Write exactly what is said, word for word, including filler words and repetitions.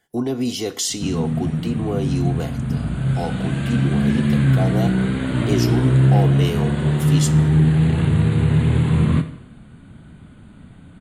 Una bijecció contínua i oberta o contínua i tancada és un homeomorfisme.